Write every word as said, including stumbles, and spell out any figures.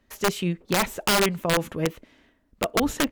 issue, yes, are involved with, but also